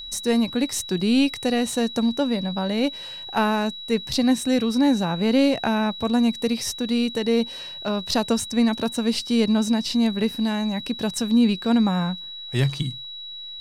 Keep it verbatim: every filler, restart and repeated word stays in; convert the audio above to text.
Existuje několik studií, které se tomuto věnovaly a ty přinesly různé závěry a podle některých studií tedy uh, přátelství na pracovišti jednoznačně vliv na nějaký pracovní výkon má. A jaký?